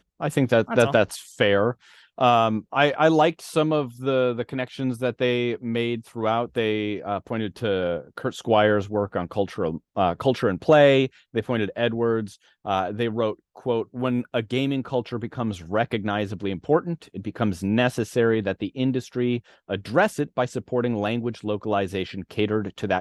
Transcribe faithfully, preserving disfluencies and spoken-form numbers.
I think that, that's that that's fair. Um, I, I liked some of the, the connections that they made throughout. They uh, pointed to Kurt Squire's work on cultural uh, culture and play. They pointed Edwards. Uh, they wrote, quote, when a gaming culture becomes recognizably important, it becomes necessary that the industry address it by supporting language localization catered to that